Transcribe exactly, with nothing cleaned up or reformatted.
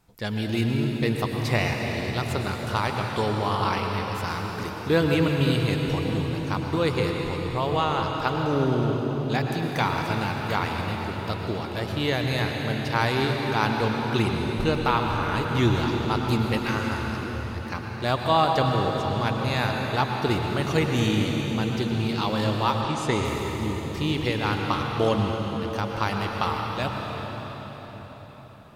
จะมีลิ้นเป็นสองแฉกลักษณะคล้ายกับตัว Y ในภาษาอังกฤษเรื่องนี้มันมีเหตุผลอยู่นะครับด้วยเหตุผลเพราะว่าทั้งงูและกิ้งก่าขนาดใหญ่ในกลุ่มตะกรวดและเหี้ยเนี่ยมันใช้การดมกลิ่นเพื่อตามหาเหยื่อมากินเป็นอาหารนะครับแล้วก็จมูกของมันเนี่ยรับกลิ่นไม่ค่อยดีมันจึงมีอวัยวะพิเศษอยู่ที่เพดานปากบนนะครับภายในปากแล้ว